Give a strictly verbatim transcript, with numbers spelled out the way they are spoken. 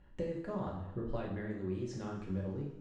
"They have gone," replied Mary Louise noncommittally.